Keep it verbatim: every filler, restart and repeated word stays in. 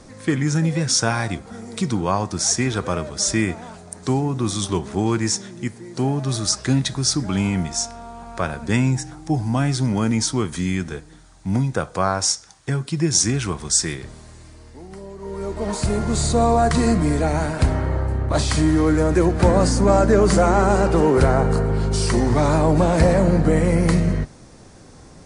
Feliz aniversário! Que do alto seja para você todos os louvores e todos os cânticos sublimes. Parabéns por mais um ano em sua vida. Muita paz é o que desejo a você. O ouro eu consigo só admirar, mas te olhando eu posso a Deus adorar. Sua alma é um bem